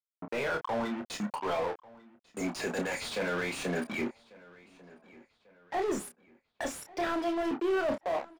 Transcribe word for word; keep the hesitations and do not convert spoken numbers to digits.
they are going to grow into the next generation of you. That is astoundingly beautiful.